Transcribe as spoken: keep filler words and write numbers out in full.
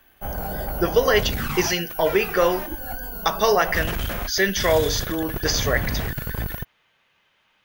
The village is in Owego, Appalachian Central School District.